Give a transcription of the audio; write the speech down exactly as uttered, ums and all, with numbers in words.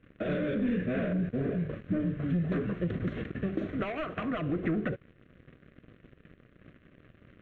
Đó là tấm lòng của chủ tịch.